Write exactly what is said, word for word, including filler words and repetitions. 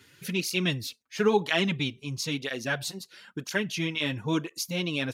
Anthony Simmons should all gain a bit in C J's absence, with Trent Junior and Hood standing out